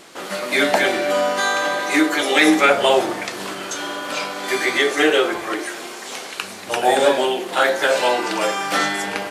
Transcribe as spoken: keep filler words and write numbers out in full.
You can, you can leave that load. You can get rid of it, preacher. The Lord will take that load away.